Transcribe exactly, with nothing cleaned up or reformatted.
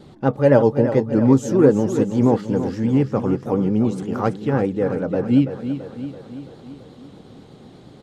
Après la reconquête de Mossoul annoncée dimanche neuf juillet par le Premier ministre irakien Haïder el-Abadi,